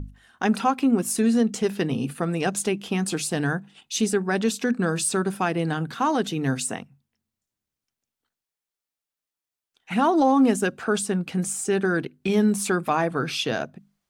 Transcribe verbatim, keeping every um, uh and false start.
I'm talking with Susan Tiffany from the Upstate Cancer Center. She's a registered nurse certified in oncology nursing. How long is a person considered in survivorship